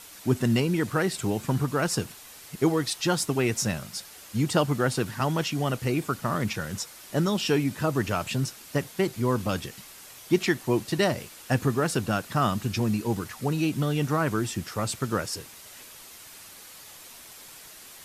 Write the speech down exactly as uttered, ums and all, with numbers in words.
with the Name Your Price tool from Progressive. It works just the way it sounds. You tell Progressive how much you want to pay for car insurance, and they'll show you coverage options that fit your budget. Get your quote today at Progressive dot com to join the over twenty-eight million drivers who trust Progressive.